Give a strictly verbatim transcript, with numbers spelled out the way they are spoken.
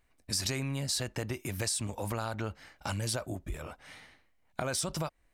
Zřejmě se tedy i ve snu ovládl a nezaúpěl. Ale sotva